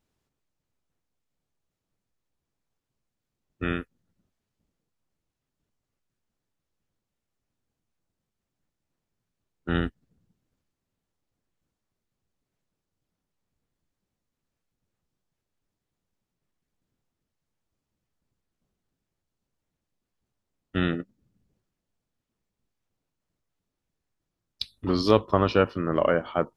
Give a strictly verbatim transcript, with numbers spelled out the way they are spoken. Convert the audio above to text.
مم. مم. مم. بالظبط، انا شايف ان لو اي حد